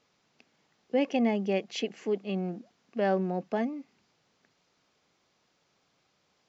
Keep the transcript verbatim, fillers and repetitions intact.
where can I get Cheap Food in Belmopan